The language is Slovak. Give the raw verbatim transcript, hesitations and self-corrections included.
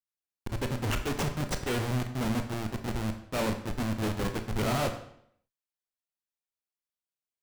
takéto špecifické vymyslenia, ktoré potrebujem stále spôsobniť, že je taký rád.